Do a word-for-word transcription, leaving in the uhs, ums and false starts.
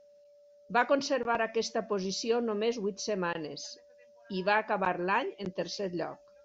Va conservar aquesta posició només vuit setmanes i va acabar l'any en tercer lloc.